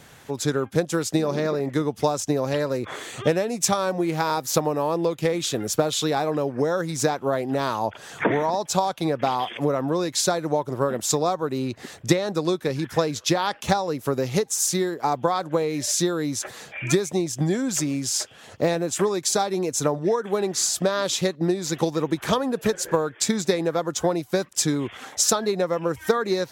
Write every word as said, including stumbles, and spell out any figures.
Tutor, Pinterest Neil Haley, and Google Plus Neil Haley. And anytime we have someone on location, especially I don't know where he's at right now, we're all talking about what I'm really excited to welcome to the program, celebrity Dan DeLuca. He plays Jack Kelly for the hit ser- uh, Broadway series Disney's Newsies, and it's really exciting. It's an award-winning smash hit musical that'll be coming to Pittsburgh Tuesday, November twenty-fifth to Sunday, November thirtieth.